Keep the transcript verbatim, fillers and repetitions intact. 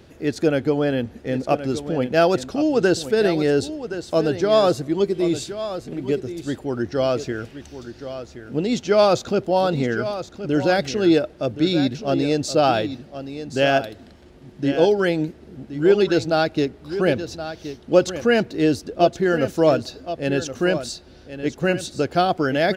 it's going to go in and, and up to this point. Now, what's cool with this fitting is on the jaws, if you look at these, let me get the three-quarter jaws here. When these jaws clip on here, there's actually a, a bead on the inside that the O-ring really does not get crimped. What's crimped is up here in the front, and it's crimps. It crimps the copper, and